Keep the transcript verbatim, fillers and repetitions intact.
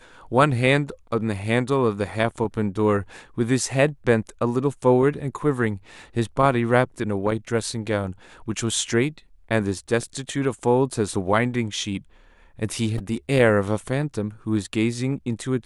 one hand on the handle of the half-open door, with his head bent a little forward and quivering, his body wrapped in a white dressing gown, which was straight and as destitute of folds as a winding sheet, and he had the air of a phantom who is gazing into a